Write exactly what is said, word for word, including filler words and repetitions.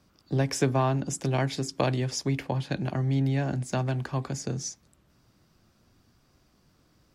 Lake Sevan is the largest body of sweet water in Armenia and Southern Caucasus.